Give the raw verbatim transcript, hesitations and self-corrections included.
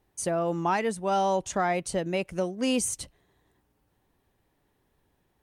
So might as well try to make the least